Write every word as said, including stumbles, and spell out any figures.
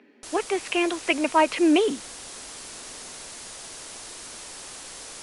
What does scandal signify to me?